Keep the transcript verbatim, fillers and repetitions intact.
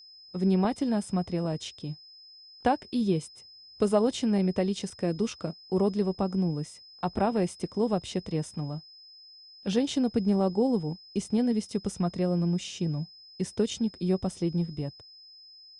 Внимательно осмотрела очки. Так и есть. Позолоченная металлическая дужка уродливо погнулась, а правое стекло вообще треснуло. Женщина подняла голову и с ненавистью посмотрела на мужчину, источник ее последних бед.